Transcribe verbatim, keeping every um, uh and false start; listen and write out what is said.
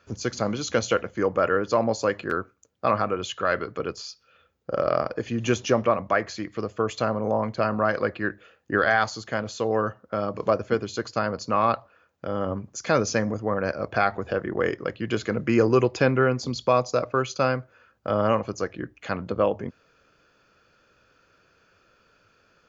and six times, it's just going to start to feel better. It's almost like you're, I don't know how to describe it, but it's, uh, if you just jumped on a bike seat for the first time in a long time, right? Like your, your ass is kind of sore, uh, but by the fifth or sixth time, it's not. Um, it's kind of the same with wearing a, a pack with heavy weight. Like you're just going to be a little tender in some spots that first time. Uh, I don't know if it's like you're kind of developing